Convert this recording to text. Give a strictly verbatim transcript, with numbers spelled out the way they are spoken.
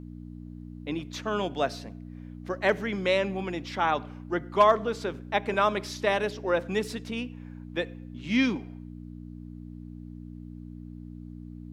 an eternal blessing for every man, woman, and child, regardless of economic status or ethnicity, that you